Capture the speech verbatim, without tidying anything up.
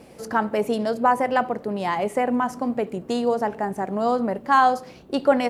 Los campesinos va a ser la oportunidad de ser más competitivos, alcanzar nuevos mercados y con eso